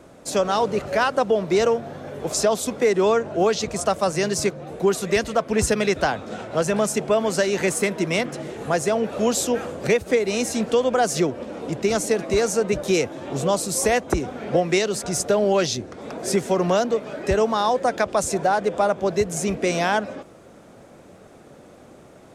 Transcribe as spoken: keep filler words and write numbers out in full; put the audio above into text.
Profissional de cada bombeiro oficial superior hoje que está fazendo esse curso dentro da Polícia Militar. Nós emancipamos aí recentemente, mas é um curso referência em todo o Brasil. E tenho a certeza de que os nossos sete bombeiros que estão hoje se formando terão uma alta capacidade para poder desempenhar